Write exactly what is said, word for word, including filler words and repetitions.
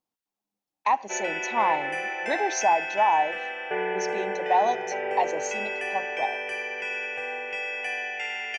At the same time, Riverside Drive was being developed as a scenic parkway.